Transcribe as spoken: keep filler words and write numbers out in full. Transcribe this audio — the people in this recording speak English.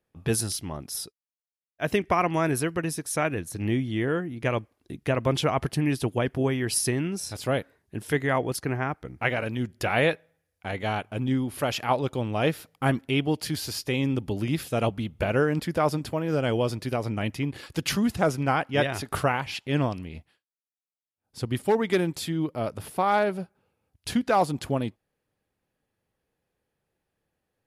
business months. I think bottom line is everybody's excited. It's a new year. You got a you got a bunch of opportunities to wipe away your sins. That's right. And figure out what's going to happen. I got a new diet. I got a new fresh outlook on life. I'm able to sustain the belief that I'll be better in two thousand twenty than I was in two thousand nineteen. The truth has not yet yeah. to crash in on me. So before we get into uh, the five two thousand twenty